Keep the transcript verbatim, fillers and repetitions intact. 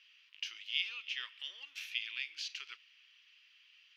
to yield your own feelings to the